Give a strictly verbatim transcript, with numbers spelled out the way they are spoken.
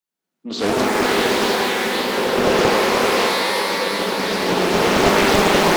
Não sei.